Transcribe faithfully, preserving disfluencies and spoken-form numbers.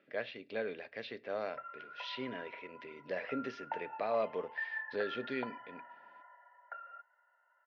calle, y claro, y la calle estaba, pero llena de gente. La gente se trepaba por. O sea, yo estoy en, en-